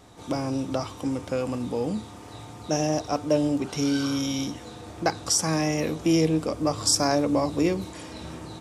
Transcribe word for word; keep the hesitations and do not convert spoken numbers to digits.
ban đọc computer mình bốn là ở đằng vị thì đặt sai vía rồi có đọc sai rồi bỏ vía